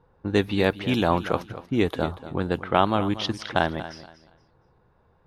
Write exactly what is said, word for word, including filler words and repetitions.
The V I P lounge of the theatre when the drama reached its climax.